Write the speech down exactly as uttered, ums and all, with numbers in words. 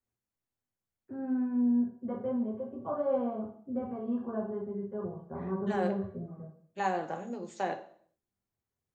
Mm, depende, ¿qué tipo de, de películas, de series te gustan? Más o La, menos ver- el género. la verdad, a mí me gusta